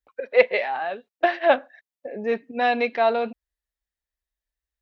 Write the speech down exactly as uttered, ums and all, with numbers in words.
अरे यार, जितना निकालो।